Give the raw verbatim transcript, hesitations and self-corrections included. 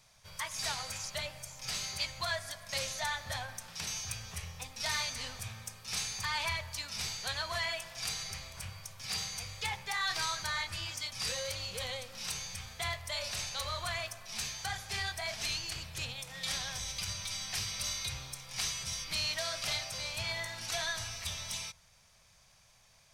I saw his face, it was a face I loved, and I knew I had to run away and get down on my knees and pray that they go away, but still they begin. Needles and pins.